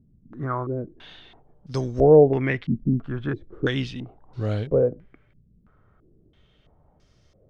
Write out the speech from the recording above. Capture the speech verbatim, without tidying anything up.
you know, that the world will make you think you're just crazy. Right. But